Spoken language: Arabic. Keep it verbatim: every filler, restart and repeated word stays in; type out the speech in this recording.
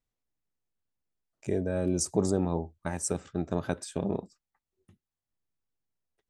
كده السكور زي ما هو واحد صفر، انت ما خدتش ولا نقطة.